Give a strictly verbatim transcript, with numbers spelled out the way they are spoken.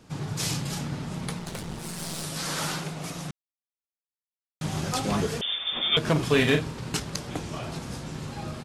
That's wonderful. Completed.